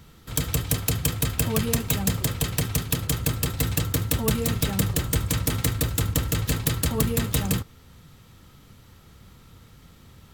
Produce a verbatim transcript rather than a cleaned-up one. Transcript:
Audio Jungle. Audio Jungle. Audio Jungle.